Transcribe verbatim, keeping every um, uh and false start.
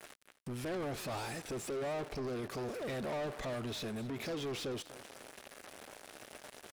verify that they are political and are partisan, and because they're so